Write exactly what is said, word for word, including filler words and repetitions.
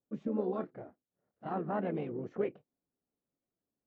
Usumawatka, Alvarame Rushwick.